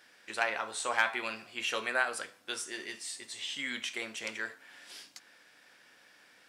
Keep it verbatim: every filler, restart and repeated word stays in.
Because I, I was so happy when he showed me that. I was like, this it's it's a huge game changer.